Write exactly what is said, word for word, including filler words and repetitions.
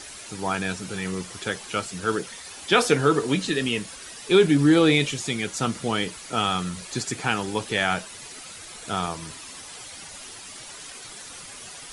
the line hasn't been able to protect Justin Herbert. Justin Herbert, we should, I mean, it would be really interesting at some point um, just to kind of look at um,